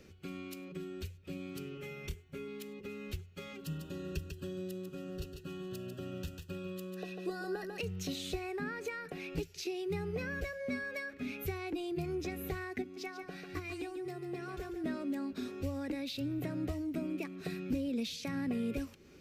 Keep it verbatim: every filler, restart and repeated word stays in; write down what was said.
我们一起睡猫觉，一起喵喵喵喵喵，在你面前撒个娇，还有喵喵喵喵喵，我的心脏蹦蹦跳，迷恋上你的。